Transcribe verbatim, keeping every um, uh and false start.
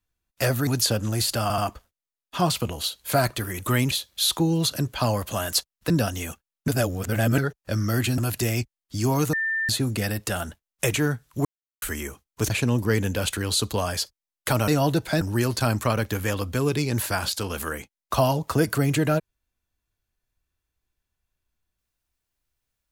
Everything would suddenly stop. Hospitals, factories, grains, schools, and power plants. Then done you. With that weather emitter, emergent of day, you're the who get it done. Edger, we're for you. With national-grade industrial supplies. Count on they all depend on real-time product availability and fast delivery. Call, click Grainger dot com.